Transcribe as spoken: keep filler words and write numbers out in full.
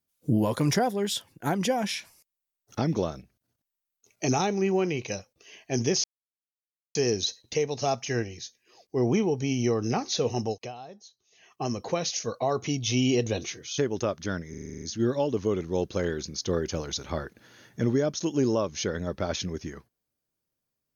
Welcome, travelers. I'm Josh. I'm Glenn. And I'm Lee Wanika. And this is Tabletop Journeys, where we will be your not-so-humble guides on the quest for R P G adventures. Tabletop Journeys. We are all devoted role players and storytellers at heart, and we absolutely love sharing our passion with you.